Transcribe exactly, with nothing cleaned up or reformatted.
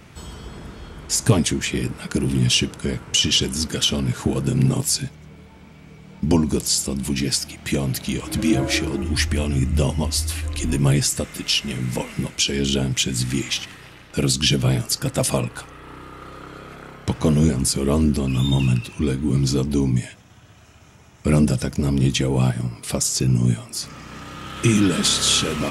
Skończył się jednak równie szybko, jak przyszedł zgaszony chłodem nocy. Bulgot sto dwudziestki piątki odbijał się od uśpionych domostw, kiedy majestatycznie wolno przejeżdżałem przez wieś, rozgrzewając katafalka. Pokonując rondo, na moment uległem zadumie. Ronda tak na mnie działają, fascynując. Ileż trzeba